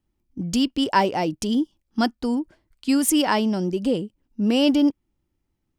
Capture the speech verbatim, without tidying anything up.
DPIIT ಮತ್ತು ಕ್ಯೂಸಿಐನೊಂದಿಗೆ made in